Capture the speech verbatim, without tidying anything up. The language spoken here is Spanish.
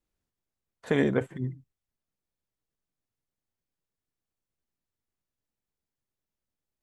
Sí, definitivamente.